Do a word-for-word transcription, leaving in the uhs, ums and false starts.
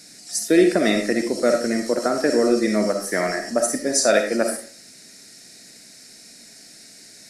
Storicamente ha ricoperto un importante ruolo di innovazione, basti pensare che la